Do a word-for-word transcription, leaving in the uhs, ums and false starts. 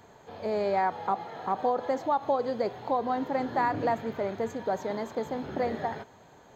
eh, aportes o apoyos de cómo enfrentar las diferentes situaciones que se enfrenta